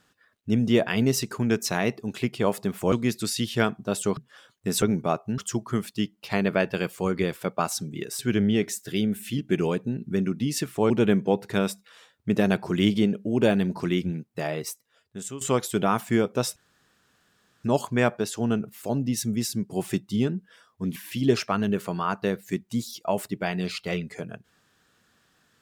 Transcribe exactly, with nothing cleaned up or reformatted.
Nimm dir eine Sekunde Zeit und klicke auf den Folgen. So gehst du sicher, dass du den Folgen-Button zukünftig keine weitere Folge verpassen wirst. Es würde mir extrem viel bedeuten, wenn du diese Folge oder den Podcast mit einer Kollegin oder einem Kollegen teilst. Denn so sorgst du dafür, dass noch mehr Personen von diesem Wissen profitieren und viele spannende Formate für dich auf die Beine stellen können.